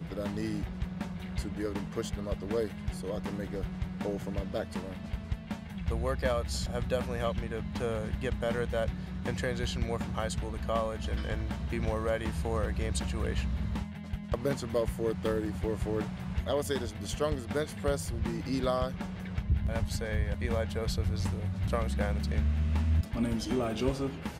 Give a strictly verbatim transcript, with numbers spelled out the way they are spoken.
that I need to be able to push them out the way so I can make a hole for my back to run. The workouts have definitely helped me to, to get better at that and transition more from high school to college and, and be more ready for a game situation. I bench about four thirty, four forty. I would say the, the strongest bench press would be Eli. I have to say Eli Joseph is the strongest guy on the team. My name is Eli Joseph.